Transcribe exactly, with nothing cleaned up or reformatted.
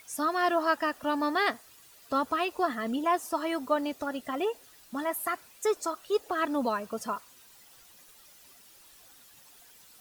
समारोहका क्रममा तपाईँको हामीलाई सहयोग गर्ने तरिकाले मलाई साँच्चै चकित पार्नु भएको छ।